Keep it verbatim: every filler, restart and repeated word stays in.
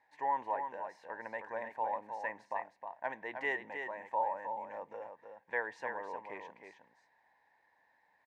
storms like this are going to make landfall in the same spot. I mean, they did make landfall in, you know, the very similar locations.